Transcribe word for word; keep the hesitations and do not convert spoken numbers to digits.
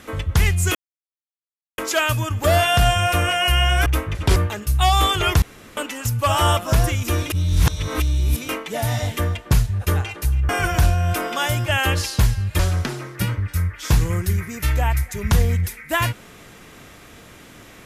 It's a troubled world, and all around is poverty. Yeah. My gosh. Surely we've got to make that